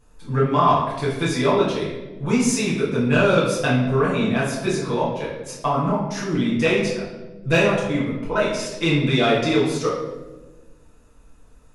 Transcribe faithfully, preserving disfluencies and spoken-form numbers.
remark to physiology, we see that the nerves and brain as physical objects are not truly data. They are to be replaced in the ideal structure.